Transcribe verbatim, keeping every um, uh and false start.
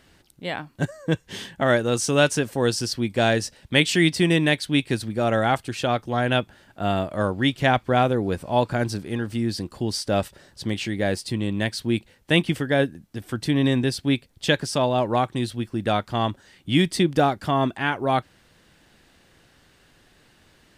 Yeah. All right, so that's it for us this week, guys. Make sure you tune in next week because we got our Aftershock lineup, uh, or recap, rather, with all kinds of interviews and cool stuff. So make sure you guys tune in next week. Thank you for guys for tuning in this week. Check us all out, rock news weekly dot com, youtube dot com, at rock